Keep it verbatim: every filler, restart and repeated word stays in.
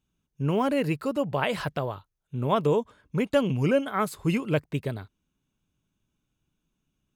ᱱᱚᱶᱟ ᱨᱮ ᱨᱤᱠᱟᱹ ᱫᱚ ᱵᱟᱭ ᱦᱟᱛᱟᱣᱟ ᱾ ᱱᱚᱶᱟ ᱫᱚ ᱢᱤᱫᱴᱟᱝ ᱢᱩᱞᱟᱱ ᱟᱸᱥ ᱦᱩᱭᱩᱜ ᱞᱟᱹᱠᱛᱤ ᱠᱟᱱᱟ ᱾